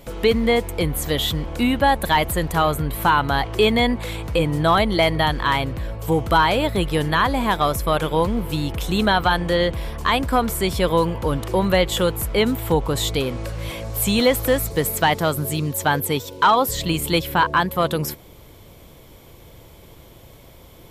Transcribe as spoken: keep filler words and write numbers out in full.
bindet inzwischen über dreizehntausend FarmerInnen in neun Ländern ein, wobei regionale Herausforderungen wie Klimawandel, Einkommenssicherung und Umweltschutz im Fokus stehen. Ziel ist es, bis zweitausendsiebenundzwanzig ausschließlich verantwortungsvoll